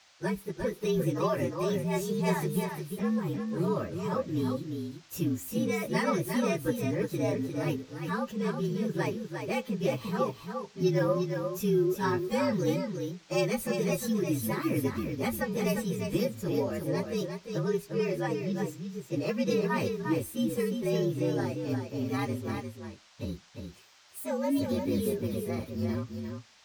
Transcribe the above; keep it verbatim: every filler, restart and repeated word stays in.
Let's to put things in order, things that she has to get to be. I'm like, Lord, help me to see that, not only see that, but to nurture that. Like, how can that be used? Like, that can be a help, you know, to our family. And that's something that she would desire to do. That's something that she's been towards. And I think the Holy Spirit is like, you just, you just in everyday life, you see certain things, and like, and God is, God is like, hey, hey. So let me give this, this, that, you know, you know.